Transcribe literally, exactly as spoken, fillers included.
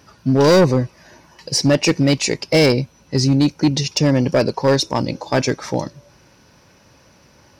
Moreover, a symmetric matrix A is uniquely determined by the corresponding quadratic form.